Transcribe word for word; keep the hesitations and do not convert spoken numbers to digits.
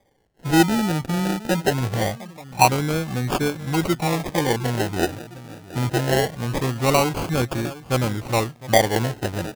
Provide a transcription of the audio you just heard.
모두 인생이 깜깜해. 하루는 मोनसे मोजां सल' दंबावो। नोंथाङा मोनसे गोलाव सिनायथि जानायनिफ्राय बारग'नो हागोन।